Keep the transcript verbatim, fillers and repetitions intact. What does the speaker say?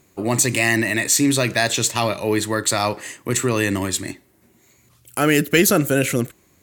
once again, and it seems like that's just how it always works out, which really annoys me. I mean, it's based on finish from the